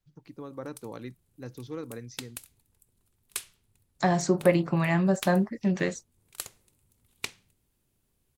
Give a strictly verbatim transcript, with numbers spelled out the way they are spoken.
un poquito más barato, vale, las dos horas valen cien. Ah, súper, y como eran bastantes, entonces